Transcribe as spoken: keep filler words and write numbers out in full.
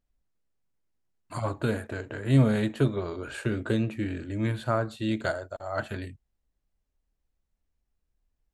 哦，对对对，因为这个是根据《黎明杀机》改的，而且黎